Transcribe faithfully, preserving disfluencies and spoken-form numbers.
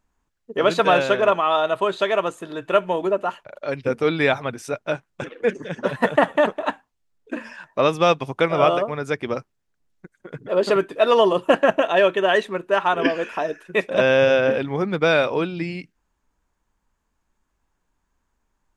يا طب باشا انت مع الشجره، مع انا فوق الشجره بس التراب موجوده تحت. انت هتقول لي يا احمد السقا؟ خلاص بقى، بفكرني ابعت لك اه منى زكي بقى. يا باشا بت... لا لا لا ايوه كده عيش مرتاح انا بقى بقيت حياتي. آه المهم بقى، قول لي